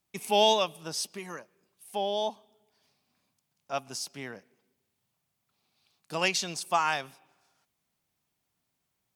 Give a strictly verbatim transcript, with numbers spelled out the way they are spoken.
full of the Spirit. Full of the Spirit. Galatians five